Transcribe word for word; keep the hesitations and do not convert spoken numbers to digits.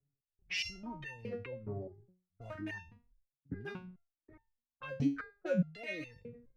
și nu de domnul Dornean. Adică de